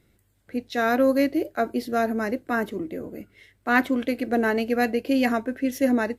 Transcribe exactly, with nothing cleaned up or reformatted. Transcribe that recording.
फिर चार हो गए थे। अब इस बार हमारे पांच उल्टे हो गए। पांच उल्टे के बनाने के बाद देखिए यहाँ पे फिर से हमारे